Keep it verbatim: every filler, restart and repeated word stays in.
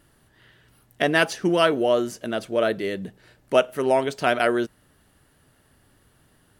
And that's who I was, and that's what I did. But for the longest time, I was